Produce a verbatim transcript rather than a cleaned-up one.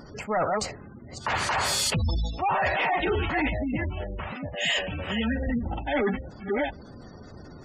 throat. Why can't you take me? I would do it.